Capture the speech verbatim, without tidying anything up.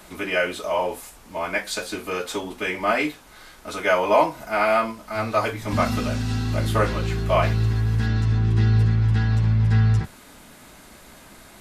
videos of my next set of uh, tools being made as I go along, um, and I hope you come back for them. Thanks very much. Bye.